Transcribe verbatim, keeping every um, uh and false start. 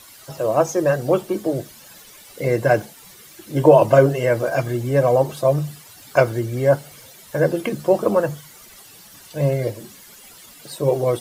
So I say, man, most people uh, did. You got a bounty every, every year, a lump sum every year, and it was good pocket money. Uh, so it was.